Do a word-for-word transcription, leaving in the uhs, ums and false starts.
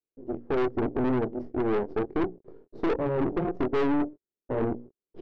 difference in any of these areas. Okay, so um, that's a very um,